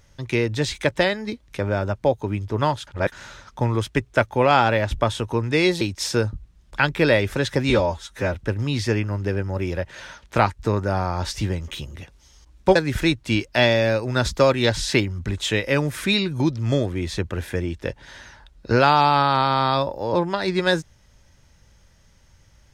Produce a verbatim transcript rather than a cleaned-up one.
Anche Jessica Tandy, che aveva da poco vinto un Oscar con lo spettacolare A spasso con Daisy Yates, anche lei fresca di Oscar per Misery non deve morire, tratto da Stephen King. Poker fritti è una storia semplice, è un feel good movie se preferite. La ormai di mezzo